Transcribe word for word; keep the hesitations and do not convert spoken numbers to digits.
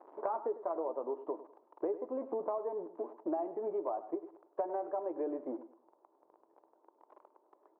कहां से स्टार्ट हुआ था दोस्तों? बेसिकली दो हज़ार उन्नीस की बात थी, कर्नाटका में एक रैली थी,